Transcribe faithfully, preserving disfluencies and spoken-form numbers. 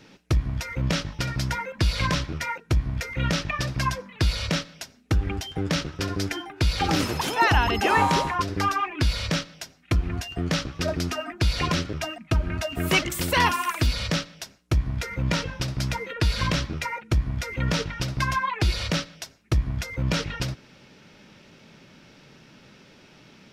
That ought to do it. Success!